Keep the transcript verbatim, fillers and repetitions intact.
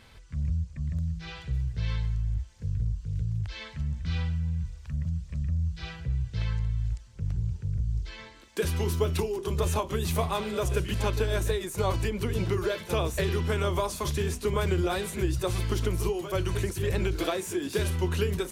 Despos war tot und das habe ich veranlasst. Der Beat hatte erst AIDS, nachdem du ihn berappt hast. Ey du Penner, was verstehst du meine Lines nicht? Das ist bestimmt so, weil du klingst wie Ende dreißig. Despo klingt, als